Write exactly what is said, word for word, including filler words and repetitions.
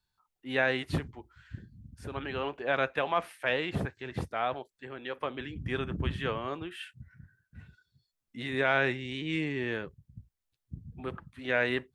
E aí, tipo, se eu não me engano, era até uma festa que eles estavam, que reunia a família inteira depois de anos. E aí, e aí